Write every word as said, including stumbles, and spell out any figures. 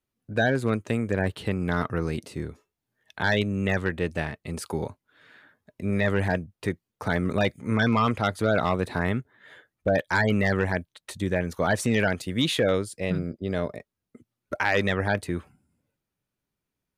That is one thing that I cannot relate to. I never did that in school. Never had to climb like, my mom talks about it all the time, but I never had to do that in school. I've seen it on T V shows Hmm. and, you know, eh I never had to.